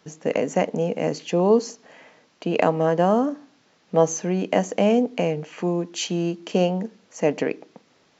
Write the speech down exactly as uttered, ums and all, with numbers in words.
The exact name as Jose D'Almeida, Masuri S N and Foo Chee Keng Cedric.